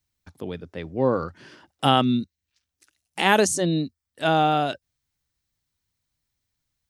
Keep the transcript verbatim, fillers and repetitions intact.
the way that they were. Um, Addison, uh,